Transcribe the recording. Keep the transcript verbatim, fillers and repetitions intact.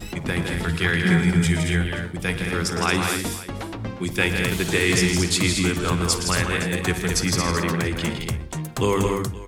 We thank you for Gary Gilliam Junior We thank you for his life. We thank you for the days in which he's lived on this planet and the difference he's already making. Lord, Lord,